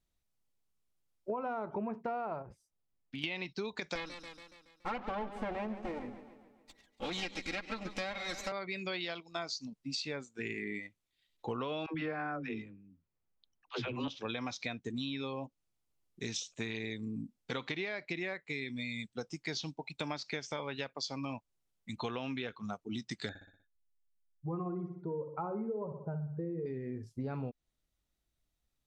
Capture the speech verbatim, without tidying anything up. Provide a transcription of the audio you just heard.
Hola, ¿cómo estás? Bien, ¿y tú qué tal? Ah, todo excelente. Oye, te quería preguntar, estaba viendo ahí algunas noticias de Colombia, de pues algunos problemas que han tenido, este, pero quería, quería que me platiques un poquito más qué ha estado allá pasando en Colombia con la política. Bueno, listo. Ha habido bastantes, digamos,